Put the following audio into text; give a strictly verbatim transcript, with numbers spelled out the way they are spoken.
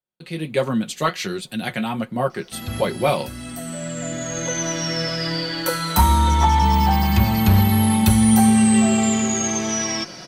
complicated government structures and economic markets quite well.